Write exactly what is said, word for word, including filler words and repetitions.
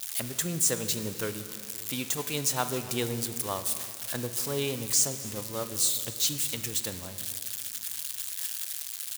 And between seventeen and thirty, the utopians have their dealings with love, and the play and excitement of love is a chief interest in life.